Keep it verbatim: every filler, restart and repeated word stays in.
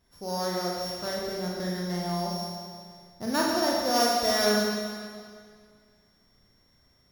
Florida scraping of their nails. And that's what I feel like they're